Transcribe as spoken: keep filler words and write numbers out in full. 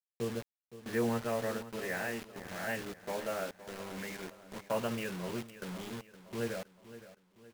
toda, ver umas auroras boreais, mais, o sol da, meio, o sol da meia-noite também, legal.